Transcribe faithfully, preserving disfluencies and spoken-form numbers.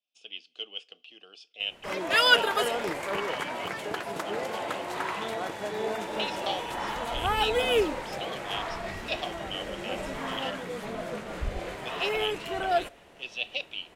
Said he's good with computers and... Is a hippie